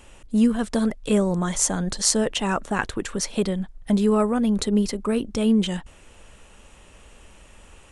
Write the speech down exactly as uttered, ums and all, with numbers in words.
You have done ill, my son, to search out that which was hidden, and you are running to meet a great danger.